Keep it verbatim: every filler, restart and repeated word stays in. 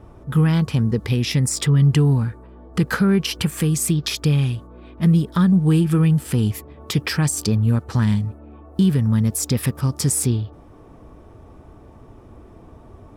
Grant him the patience to endure, the courage to face each day, and the unwavering faith to trust in your plan, even when it's difficult to see.